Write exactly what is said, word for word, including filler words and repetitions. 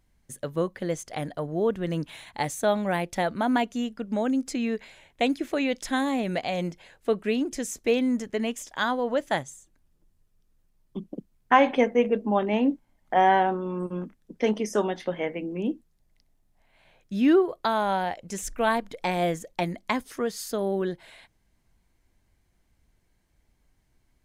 A vocalist and award-winning uh, songwriter. Mamaki, good morning to you. Thank you for your time and for agreeing to spend the next hour with us. Hi, Kathy. Good morning. Um, thank you so much for having me. You are described as an Afro soul